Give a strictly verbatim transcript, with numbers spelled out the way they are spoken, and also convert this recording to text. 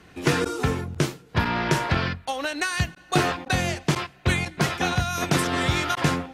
On a night